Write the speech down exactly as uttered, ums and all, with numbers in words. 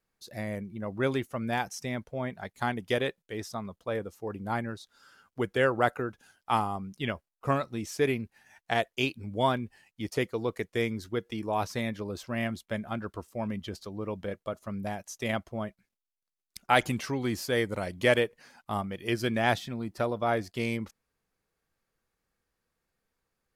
And, you know, really from that standpoint, I kind of get it based on the play of the 49ers with their record, um, you know, currently sitting at eight and one. You take a look at things with the Los Angeles Rams, been underperforming just a little bit. But from that standpoint, I can truly say that I get it. Um, it is a nationally televised game.